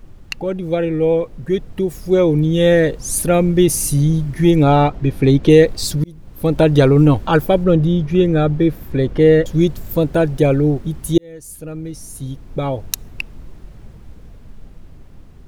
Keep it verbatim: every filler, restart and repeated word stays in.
Côte d'Ivoire lɔ dzoe tofuɛ oniɛ srambe si dzoe ŋa be flɛkɛ sweet Fanta Diallo nɔ. Alpha Blondy dzoe ŋa be flɛkɛ sweet Fanta Diallo itiɛ srambe si kpao.